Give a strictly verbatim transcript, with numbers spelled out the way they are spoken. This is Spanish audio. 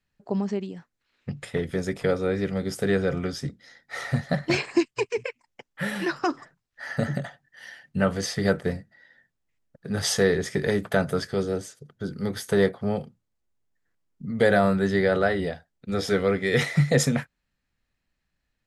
¿Cómo sería? Ok, pensé que ibas a decir me gustaría ser Lucy. No. No, pues fíjate, no sé, es que hay tantas cosas. Pues me gustaría como ver a dónde llega la I A. No sé por qué. Es una...